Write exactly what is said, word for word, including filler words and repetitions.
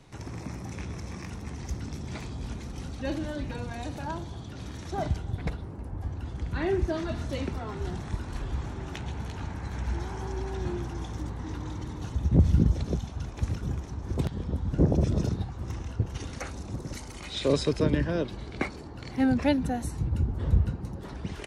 Doesn't really go very fast. But I am so much safer on this. Show us what's on your head. I'm a princess.